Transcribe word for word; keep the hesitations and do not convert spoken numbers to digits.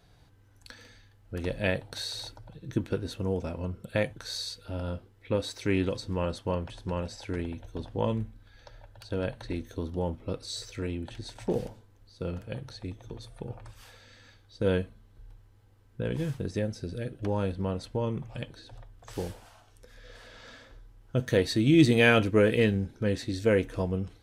We get x, you could put this one or that one, x uh, plus three lots of minus one, which is minus three equals one. So x equals one plus three, which is four. So x equals four. So there we go, there's the answers. X, y is minus one, x is four. Okay, so using algebra in MACE is very common.